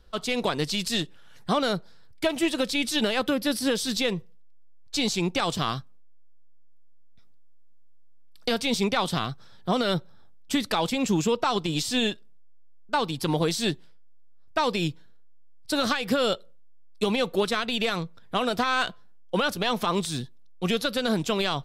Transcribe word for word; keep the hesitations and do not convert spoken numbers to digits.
要监管的机制，然后呢，根据这个机制呢，要对这次的事件进行调查，要进行调查，然后呢，去搞清楚说到底是到底怎么回事，到底这个骇客有没有国家力量，然后呢，他我们要怎么样防止？我觉得这真的很重要。